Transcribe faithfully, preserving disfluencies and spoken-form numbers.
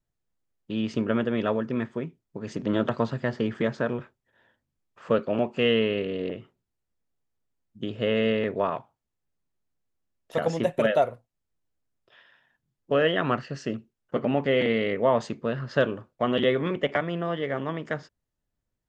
y simplemente me di la vuelta y me fui, porque si tenía otras cosas que hacer y fui a hacerlas. Fue como que dije, wow, o Fue sea, como un sí puede, despertar. puede llamarse así. Fue como que, wow, sí puedes hacerlo. Cuando llegué a mi camino llegando a mi casa,